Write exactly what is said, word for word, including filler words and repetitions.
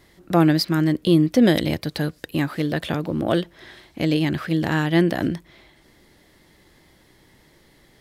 Barnombudsmannen inte möjlighet att ta upp enskilda klagomål eller enskilda ärenden.